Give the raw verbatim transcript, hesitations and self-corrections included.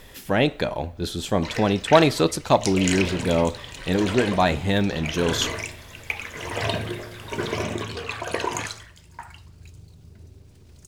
Franco. This was from twenty twenty, so it's a couple of years ago, and it was written by him and Joe.